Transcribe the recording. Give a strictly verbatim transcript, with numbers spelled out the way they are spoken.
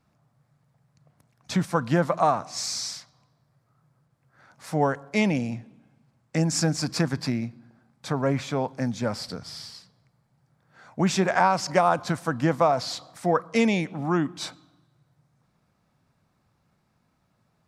to forgive us for any insensitivity to racial injustice. We should ask God to forgive us for any root